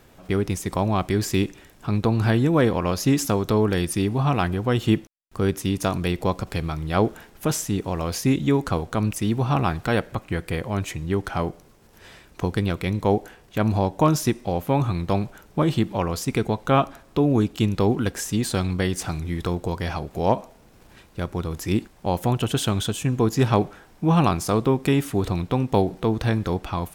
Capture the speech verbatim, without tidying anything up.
表電視講話表示，行動係因為俄羅斯受到嚟自烏克蘭嘅威脅。佢指責美國及其盟友忽視俄羅斯要求禁止烏克蘭加入北約嘅安全要求。普京又警告，任何干涉俄方行動、威脅俄羅斯嘅國家都會見到歷史上未曾遇到過嘅後果。有報道指，俄方作出上述宣佈之後，烏克蘭首都基輔同東部都聽到炮